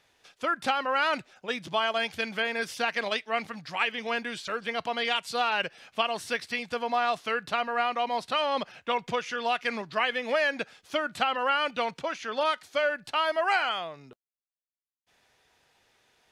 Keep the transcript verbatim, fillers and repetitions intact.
Third time around, leads by a length. In Vain is second. Late run from Driving Wind, who's surging up on the outside. Final sixteenth of a mile. Third time around, almost home. Don't Push Your Luck and Driving Wind. Third time around, Don't Push Your Luck. Third time around.